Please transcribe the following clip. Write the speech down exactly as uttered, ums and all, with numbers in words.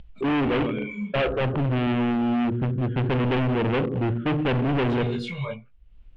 Sí, ouais. Euh, Ah, c'est un peu de, de, de social media, de social media. Socialisation, ouais.